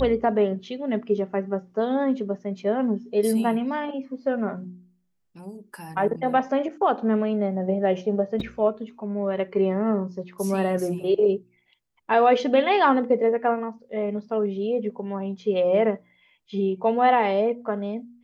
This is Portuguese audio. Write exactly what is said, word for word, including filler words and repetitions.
ele tá bem antigo, né? Porque já faz bastante, bastante anos, ele não tá nem Sim. mais funcionando. Oh, Mas eu tenho caramba. bastante foto, minha mãe, né? Na verdade, tem bastante foto de como eu era criança, de como eu Sim, era sim. bebê. Aí eu acho bem legal, né? Porque traz aquela nos- eh, nostalgia de como a gente era, de como era a época, né?